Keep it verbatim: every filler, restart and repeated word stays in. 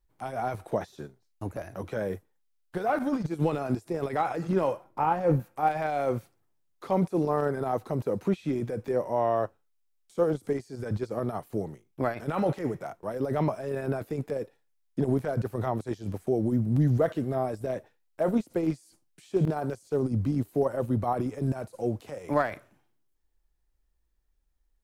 I, I have questions. Okay. Okay. Because I really just want to understand, like, I, you know, I have, I have come to learn and I've come to appreciate that there are certain spaces that just are not for me. Right. And I'm okay with that, right? Like, I'm, and I think that, you know, we've had different conversations before. We, we recognize that every space should not necessarily be for everybody, and that's okay. Right.